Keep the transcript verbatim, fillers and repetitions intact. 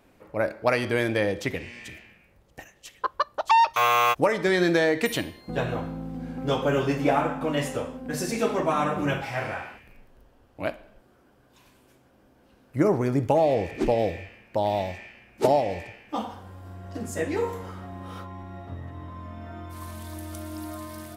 What are, what are you doing in the chicken? Chicken. Chicken. What are you doing in the kitchen? Ya no. No puedo lidiar con esto. Necesito probar una perra. What? You're really bald. Bald. Bald. Bald. Oh, ¿en serio?